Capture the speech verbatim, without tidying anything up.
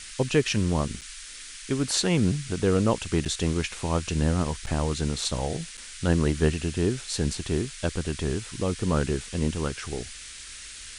Objection one. It would seem that there are not to be distinguished five genera of powers in a soul, namely vegetative, sensitive, appetitive, locomotive, and intellectual.